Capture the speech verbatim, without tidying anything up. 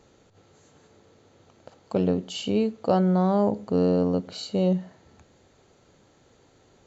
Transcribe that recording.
включи канал гэлакси